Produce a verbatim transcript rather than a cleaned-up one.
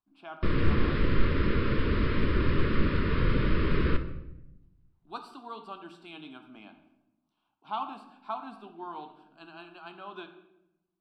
chapters of Revelation. What's the world's understanding of man? How does how does the world, and I, I know that